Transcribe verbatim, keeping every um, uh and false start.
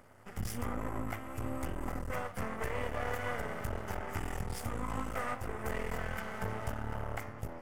Smooth operator, smooth operator.